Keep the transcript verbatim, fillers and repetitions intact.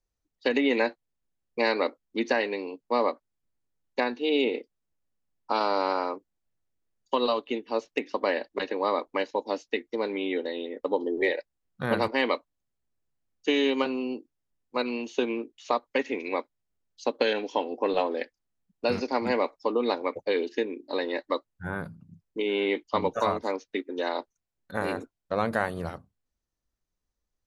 เคยได้ยินนะงานแบบวิจัยหนึ่งว่าแบบการที่อ่าคนเรากินพลาสติกเข้าไปอ่ะหมายถึงว่าแบบไมโครพลาสติกที่มันมีอยู่ในระบบนิเวศอะมันทำอ่าให้แบบคือมันมันซึมซับไปถึงแบบสเปิร์มของคนเราเลยแล้วจะอืมทำให้แบบคนรุ่นหลังแบบเออขึ้นอะไรเงี้ยแบบอ่ามีความบกพร่องทางสติปัญญาอ่าอืม กับร่างกายอย่างนี้แหละครับ